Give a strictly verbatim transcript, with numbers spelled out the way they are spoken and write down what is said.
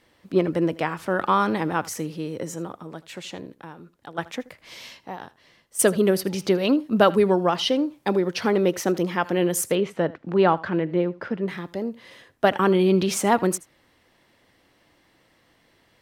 you know, been the gaffer on. I mean, obviously he is an electrician, um, electric, uh, so he knows what he's doing. But we were rushing, and we were trying to make something happen in a space that we all kind of knew couldn't happen. But on an indie set, when